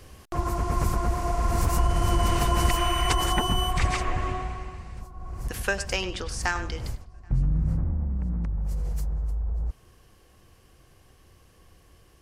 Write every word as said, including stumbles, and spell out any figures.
The first angel sounded.